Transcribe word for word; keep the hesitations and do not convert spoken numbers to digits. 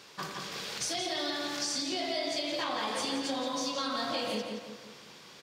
所以呢，十月份先到来金钟，希望呢可以。